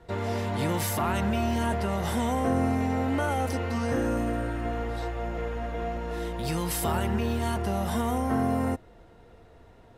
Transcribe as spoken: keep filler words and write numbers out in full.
You'll find me at the home of the blues. You'll find me at the home